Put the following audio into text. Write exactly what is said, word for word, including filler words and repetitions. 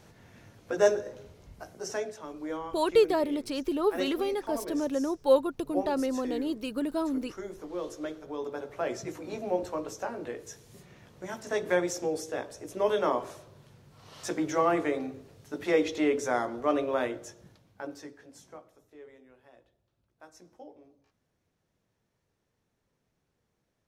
పోటీదారుల చేతిలో విలువైన కస్టమర్లను పోగొట్టుకుంటామేమోనని దిగులుగా ఉంది.